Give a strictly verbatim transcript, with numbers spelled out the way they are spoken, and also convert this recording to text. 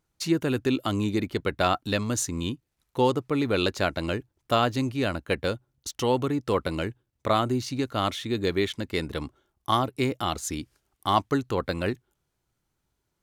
ദേശീയതലത്തിൽ അംഗീകരിക്കപ്പെട്ട ലമ്മസിങ്ങി, കോതപ്പള്ളി വെള്ളച്ചാട്ടങ്ങൾ, താജങ്കി അണക്കെട്ട്, സ്ട്രോബെറി തോട്ടങ്ങൾ, പ്രാദേശിക കാർഷിക ഗവേഷണ കേന്ദ്രം ആർഎആർസി, ആപ്പിൾ തോട്ടങ്ങൾ